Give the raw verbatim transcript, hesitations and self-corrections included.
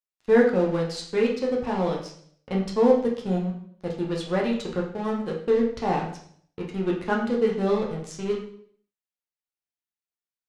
Ferko went straight to the palace and told the king that he was ready to perform the third task if he would come to the hill and see it